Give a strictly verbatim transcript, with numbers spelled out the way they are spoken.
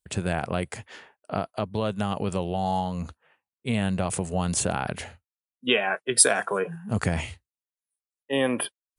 to that, like a, a blood knot with a long end off of one side. Yeah, exactly. Okay. And